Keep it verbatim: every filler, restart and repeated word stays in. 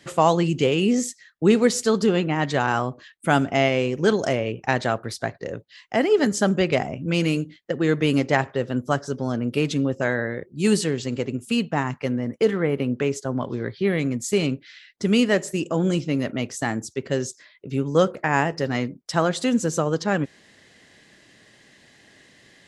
Folly days, we were still doing agile from a little a agile perspective, and even some big A, meaning that we were being adaptive and flexible and engaging with our users and getting feedback and then iterating based on what we were hearing and seeing. To me, that's the only thing that makes sense, because if you look at, and I tell our students this all the time,